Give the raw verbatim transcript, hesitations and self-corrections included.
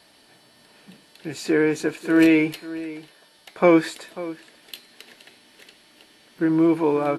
a series of three post removal of